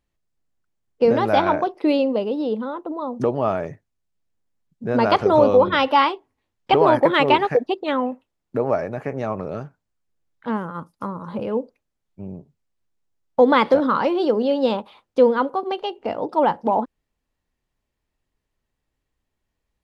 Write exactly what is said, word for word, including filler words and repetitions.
Kiểu Nên nó sẽ không là có chuyên về cái gì hết đúng không? đúng rồi, nên Mà là cách thường nuôi của thường hai cái cách đúng nuôi rồi, của cách hai nuôi cái nó khác, cũng khác nhau. đúng vậy, nó khác nhau nữa. Ờ ờ hiểu. Ừ. Ủa mà tôi Dạ. hỏi, ví dụ như nhà trường ông có mấy cái kiểu câu lạc bộ